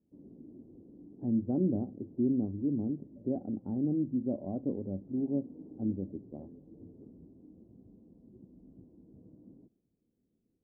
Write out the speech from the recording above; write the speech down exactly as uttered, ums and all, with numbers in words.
Ein Sander ist demnach jemand, der an einem dieser Orte oder Flure ansässig war.